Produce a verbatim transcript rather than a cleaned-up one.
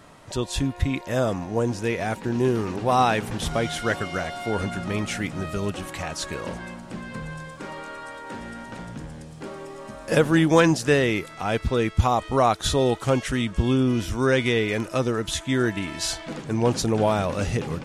until two p.m. Wednesday afternoon, live from Spike's Record Rack, four hundred Main Street in the village of Catskill. Every Wednesday, I play pop, rock, soul, country, blues, reggae, and other obscurities, and once in a while, a hit or